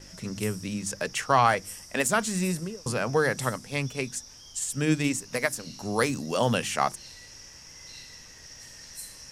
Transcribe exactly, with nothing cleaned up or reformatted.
you can give these a try. And it's not just these meals. We're talking pancakes, smoothies. They got some great wellness shots.